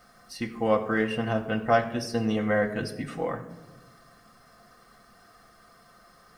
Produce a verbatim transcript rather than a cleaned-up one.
Sea cooperation have been practiced in the Americas before.